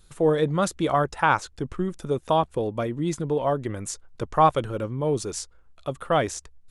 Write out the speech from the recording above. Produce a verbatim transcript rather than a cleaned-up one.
For it must be our task to prove to the thoughtful by reasonable arguments the prophethood of Moses, of Christ,